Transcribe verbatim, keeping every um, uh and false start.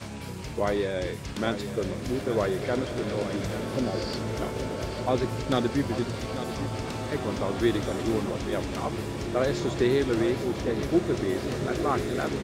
waar je mensen kunt ontmoeten, waar je kennis kunt opdoen. Nou, als ik naar de bibliotheek kijk, want dan weet ik dan gewoon wat meer vanaf. Daar is dus de hele week ook geen groepen bezig met laagje level.